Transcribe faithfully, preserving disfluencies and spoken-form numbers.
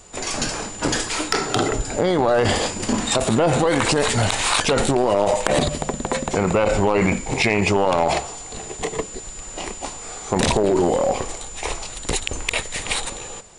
Anyway, that's the best way to check, check the oil, and the best way to change the oil from cold oil.